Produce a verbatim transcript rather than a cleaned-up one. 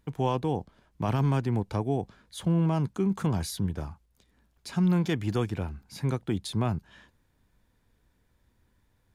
보아도 말 한마디 못하고 속만 끙끙 앓습니다. 참는 게 미덕이란 생각도 있지만